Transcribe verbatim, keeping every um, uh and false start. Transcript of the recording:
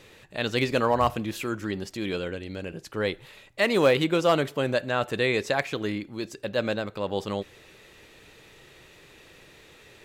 And it's like he's going to run off and do surgery in the studio there at any minute. It's great. Anyway, he goes on to explain that now today it's actually, it's at epidemic levels and only